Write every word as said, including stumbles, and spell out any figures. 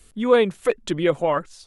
You ain't fit to be a horse.